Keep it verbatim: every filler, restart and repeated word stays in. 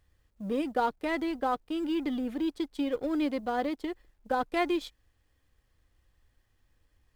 में गाह्कै दे गाह्कें गी डलीवरी च चिर होने दे बारे च गाह्कै दी शिकायत करने आस्तै फोन कीता।